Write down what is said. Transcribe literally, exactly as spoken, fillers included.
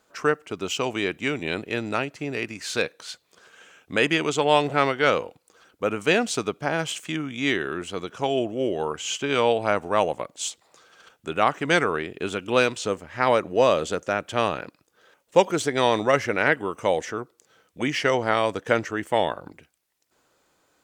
trip to the Soviet Union in nineteen eighty-six. Maybe it was a long time ago, but events of the past few years of the Cold War still have relevance. The documentary is a glimpse of how it was at that time. Focusing on Russian agriculture, we show how the country farmed.